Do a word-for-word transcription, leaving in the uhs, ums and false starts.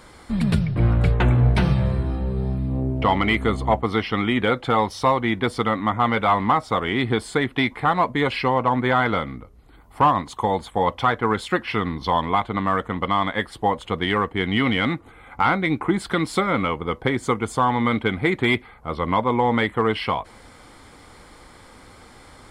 Dominica's opposition leader tells Saudi dissident Mohammed al-Masri his safety cannot be assured on the island. France calls for tighter restrictions on Latin American banana exports to the European Union and increased concern over the pace of disarmament in Haiti as another lawmaker is shot.